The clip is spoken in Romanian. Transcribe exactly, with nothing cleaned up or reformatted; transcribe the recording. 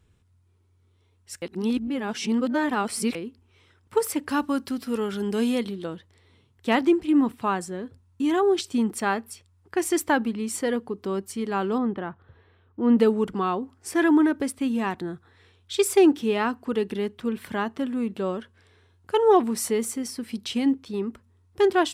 Scârnii și îngodarau sirei, puse capăt tuturor îndoielilor. Chiar din primă fază, erau înștiințați că se stabiliseră cu toții la Londra, unde urmau să rămână peste iarnă, și se încheia cu regretul fratelui lor că nu avusese suficient timp pentru a-și